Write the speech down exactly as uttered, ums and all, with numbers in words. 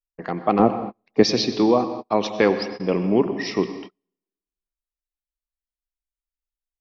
de campanar que se situa als peus del mur sud.